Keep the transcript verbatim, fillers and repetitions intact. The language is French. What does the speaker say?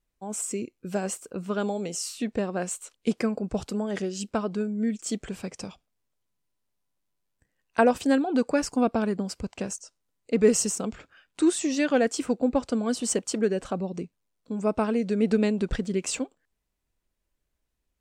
c'est vaste, vraiment mais super vaste, et qu'un comportement est régi par de multiples facteurs. Alors finalement, de quoi est-ce qu'on va parler dans ce podcast ? Eh bien c'est simple, tout sujet relatif au comportement est susceptible d'être abordé. On va parler de mes domaines de prédilection,